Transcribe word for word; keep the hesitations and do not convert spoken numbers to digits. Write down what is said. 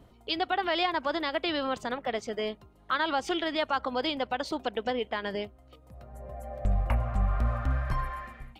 இந்த படம் வெளியான போது நெகட்டிவ் விமர்சனம் கிடைச்சது. ஆனால் வசூல் ரீதியா பார்க்கும்போது இந்த படம் சூப்பர் டூப்பர் ஹிட் ஆனது.